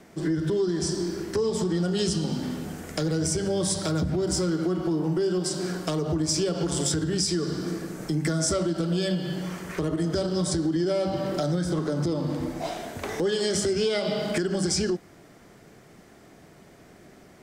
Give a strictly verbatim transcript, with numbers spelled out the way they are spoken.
virtudes, todo su dinamismo. Agradecemos a la fuerza del Cuerpo de Bomberos, a la policía por su servicio incansable también para brindarnos seguridad a nuestro cantón. Hoy en este día queremos decir